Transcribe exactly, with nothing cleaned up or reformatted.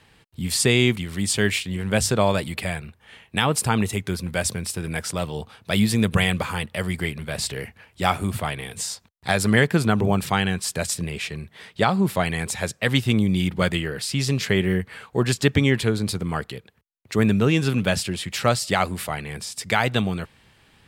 You've saved, you've researched, and you've invested all that you can. Now it's time to take those investments to the next level by using the brand behind every great investor, Yahoo Finance. As America's number one finance destination, Yahoo Finance has everything you need, whether you're a seasoned trader or just dipping your toes into the market. Join the millions of investors who trust Yahoo Finance to guide them on their